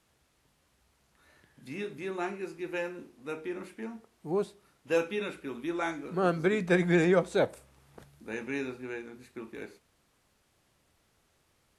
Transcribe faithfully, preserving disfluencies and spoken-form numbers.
Wie, wie lange ist gewesen der Pinocchio-Spiel? Was? Der Pinocchio-Spiel, wie lange? Mein Bruder gewesen Josef. Dein Bruder ist gewesen, die spielt jetzt.